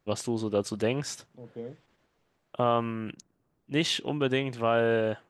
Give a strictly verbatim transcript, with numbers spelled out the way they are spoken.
was du so dazu denkst. Okay. Ähm, Nicht unbedingt, weil